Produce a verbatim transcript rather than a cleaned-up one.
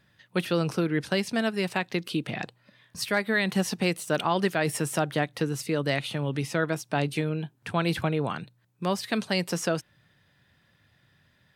which will include replacement of the affected keypad. Stryker anticipates that all devices subject to this field action will be serviced by June twenty twenty-one. Most complaints associated